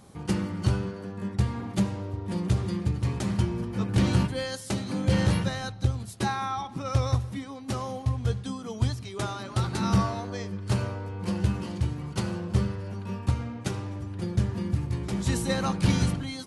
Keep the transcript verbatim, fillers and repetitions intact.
A blue dress, cigarette, bathroom style, perfume, no room to do the whiskey while I rock on, baby. She said, "Oh, keys, please."